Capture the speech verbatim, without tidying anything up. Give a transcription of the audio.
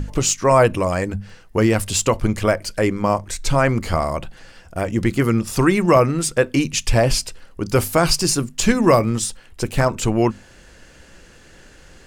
For Stride Line, where you have to stop and collect a marked time card. Uh, you'll be given three runs at each test, with the fastest of two runs to count toward